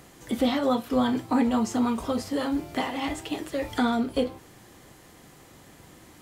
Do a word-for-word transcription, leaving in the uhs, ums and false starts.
if they have a loved one or know someone close to them that has cancer, um, it